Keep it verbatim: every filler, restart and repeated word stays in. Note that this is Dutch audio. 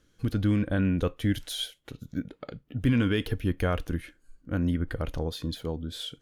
moeten doen. En dat duurt... Binnen een week heb je je kaart terug. Een nieuwe kaart alleszins wel, dus...